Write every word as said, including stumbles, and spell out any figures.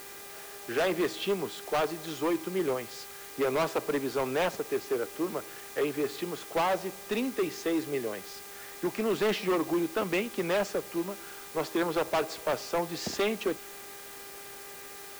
Já investimos quase dezoito milhões. E a nossa previsão nessa terceira turma é investirmos quase trinta e seis milhões. E o que nos enche de orgulho também, que nessa turma nós teremos a participação de cento e oitenta